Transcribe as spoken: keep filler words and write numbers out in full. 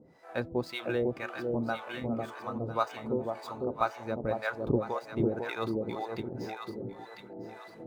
Es posible que respondan bien con los comandos básicos, son capaces de aprender trucos divertidos y útiles.